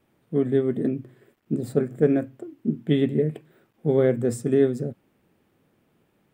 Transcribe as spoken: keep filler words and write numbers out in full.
who lived in the Sultanate period, who were the slaves